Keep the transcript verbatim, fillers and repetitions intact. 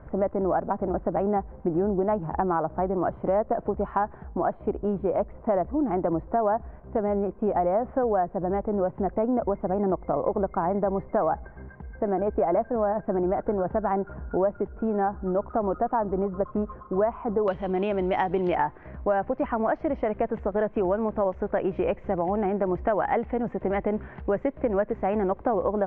خمسمائة وأربعة وسبعين مليون جنيه. أما على صعيد المؤشرات فتح مؤشر إي جي إكس ثلاثين عند مستوى ثمانية آلاف وسبعمائة واثنين وسبعين نقطة، وأغلق عند مستوى ثمانية آلاف وثمانمائة وسبعة وستين نقطة، مرتفعا بنسبة واحد فاصلة ثمانية بالمئة. وفتح مؤشر الشركات الصغيرة والمتوسطة إي جي إكس سبعين عند مستوى ألف وستمائة وستة وتسعين نقطة، وأغلق